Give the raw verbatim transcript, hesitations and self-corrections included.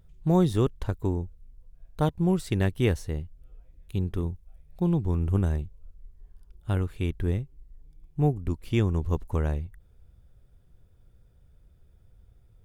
মই য'ত থাকোঁ তাত মোৰ চিনাকি আছে কিন্তু কোনো বন্ধু নাই আৰু সেইটোৱে মোক দুখী অনুভৱ কৰায়।